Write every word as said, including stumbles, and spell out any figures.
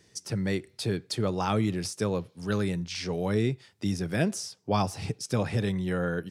to make to to allow you to still really enjoy these events while still hitting your